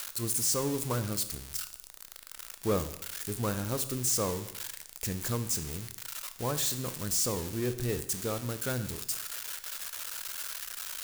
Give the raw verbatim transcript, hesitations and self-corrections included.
It was the soul of my husband. Well, if my husband's soul can come to me, why should not my soul reappear to guard my granddaughter?